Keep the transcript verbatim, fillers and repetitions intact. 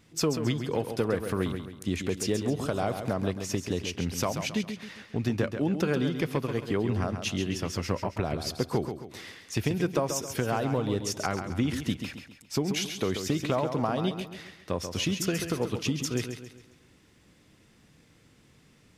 Zur Week of the Referee. Die spezielle Woche läuft nämlich seit letztem Samstag und in der unteren Liga von der Region haben die Schiris also schon Applaus bekommen. Sie finden das für einmal jetzt auch wichtig. Sonst ist sie klar der Meinung, dass der Schiedsrichter oder die Schiedsrichter